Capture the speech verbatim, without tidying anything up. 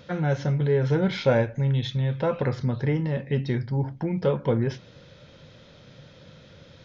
Генеральная Ассамблея завершает нынешний этап рассмотрения этих двух пунктов повестки.